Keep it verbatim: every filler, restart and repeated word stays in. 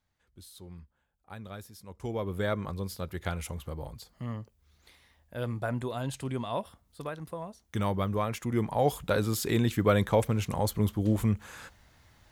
bis zum einunddreißigsten Oktober bewerben, ansonsten habt ihr keine Chance mehr bei uns. Hm. Ähm, beim dualen Studium auch, soweit im Voraus? Genau, beim dualen Studium auch. Da ist es ähnlich wie bei den kaufmännischen Ausbildungsberufen.